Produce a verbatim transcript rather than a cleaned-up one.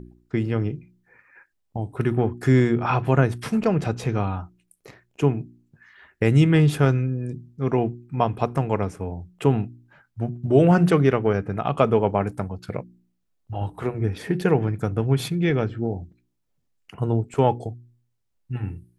그 인형이. 어, 그리고 그, 아, 뭐라 해야지, 풍경 자체가 좀 애니메이션으로만 봤던 거라서 좀 모- 몽환적이라고 해야 되나? 아까 너가 말했던 것처럼. 어, 그런 게 실제로 보니까 너무 신기해가지고, 아, 너무 좋았고. 음.